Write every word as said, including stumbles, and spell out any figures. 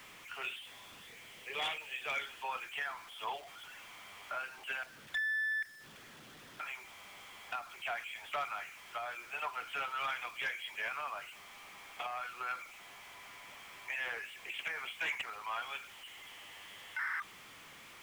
because the land is owned by the council, and uh, applications, don't they? So they're not going to turn their own objection down, are they? So, um, yeah, it's, it's a bit of a stinker at the moment.